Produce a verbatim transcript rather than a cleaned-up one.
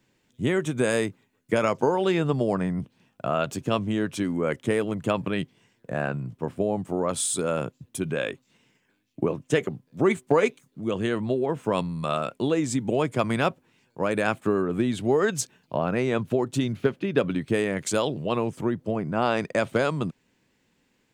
here today. Got up early in the morning uh, to come here to uh, Kale and Company and perform for us uh, today. We'll take a brief break. We'll hear more from uh, Lazy Boy coming up right after these words on A M fourteen fifty W K X L one oh three point nine F M.